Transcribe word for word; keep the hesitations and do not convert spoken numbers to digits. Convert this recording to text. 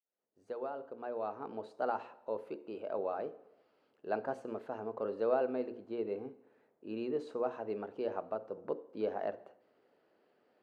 زوال كما يوها مصطلح أو فقه أواي لانكاس ما فهم كرو زوال ما يلك جيده يريد الصباح هذه مركية هبط بط يها إرت